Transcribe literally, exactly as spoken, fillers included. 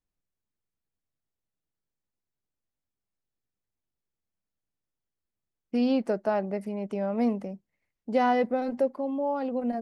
Sí, total, definitivamente. Ya de pronto como algunas